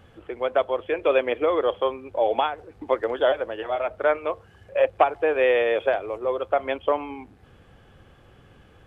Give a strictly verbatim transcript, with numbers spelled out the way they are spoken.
El cincuenta por ciento de mis logros son, o más, porque muchas veces me lleva arrastrando, es parte de, o sea, los logros también son